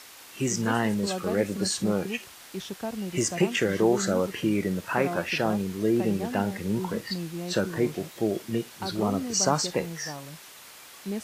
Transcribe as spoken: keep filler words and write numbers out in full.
His name is forever besmirched. His picture had also appeared in the paper showing him leaving the Duncan inquest, so people thought Mick was one of the suspects.